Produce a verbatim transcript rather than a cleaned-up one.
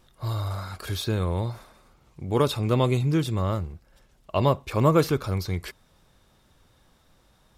아, 글쎄요. 뭐라 장담하기 힘들지만 아마 변화가 있을 가능성이 크...